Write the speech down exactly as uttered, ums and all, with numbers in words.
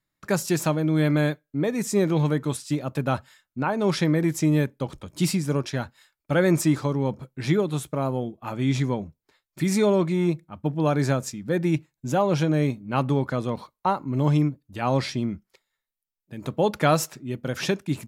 V podcaste sa venujeme medicíne dlhovekosti a teda najnovšej medicíne tohto tisícročia, prevencii chorôb, životosprávou a výživou, fyziológii a popularizácii vedy založenej na dôkazoch a mnohým ďalším. Tento podcast je pre všetkých